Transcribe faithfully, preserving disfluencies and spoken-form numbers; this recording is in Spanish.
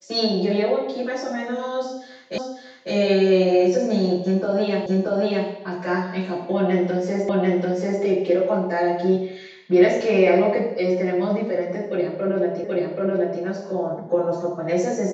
Sí, yo llevo aquí más o menos, eh, este es mi quinto día, quinto día acá en Japón, entonces, bueno, entonces te quiero contar aquí, vieras que algo que eh, tenemos diferente, por ejemplo, los latinos, por ejemplo, los latinos con, con los japoneses,